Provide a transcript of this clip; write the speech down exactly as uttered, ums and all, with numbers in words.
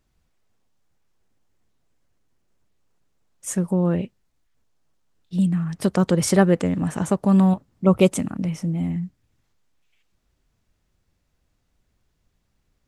すごいいいな。ちょっと後で調べてみます。あそこのロケ地なんですね。